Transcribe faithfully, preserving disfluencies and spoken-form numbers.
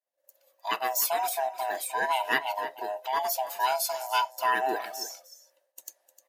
La canción es un uso visual y rápido con claras influencias de Star Wars.